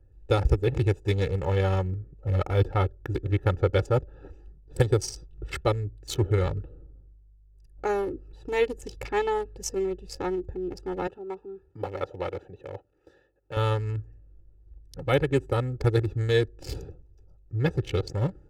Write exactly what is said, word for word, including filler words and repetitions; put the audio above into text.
da tatsächlich jetzt Dinge in eurem, äh, Alltag signifikant verbessert, fände ich das spannend zu hören. Ähm, es meldet sich keiner, deswegen würde ich sagen, wir können erstmal weitermachen. Machen wir erstmal weiter, finde ich auch. Ähm, weiter geht's dann tatsächlich mit Messages, ne?